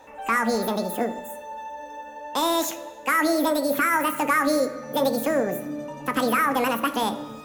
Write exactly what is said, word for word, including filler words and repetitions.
गाँव ही जिंदगी सूज, इश्क गाँव ही जिंदगी साज است و گاهی زندگی سوز. تا پریزاد من از بحر